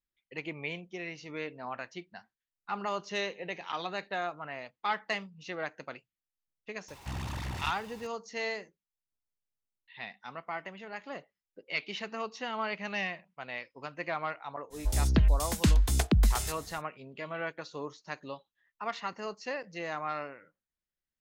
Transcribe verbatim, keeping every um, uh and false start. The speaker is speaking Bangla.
এটাকে মেইন ক্যারিয়ার হিসেবে নেওয়াটা ঠিক না। আমরা হচ্ছে এটাকে আলাদা একটা মানে পার্ট টাইম হিসেবে রাখতে পারি। ঠিক আছে? আর যদি হচ্ছে হ্যাঁ, আমরা পার্ট টাইম হিসেবে রাখলে তো একই সাথে হচ্ছে আমার এখানে মানে ওখান থেকে আমার আমার ওই কাজটা করাও হলো। সাথে হচ্ছে আমার ইনকামেরও একটা সোর্স থাকলো। আবার সাথে হচ্ছে যে আমার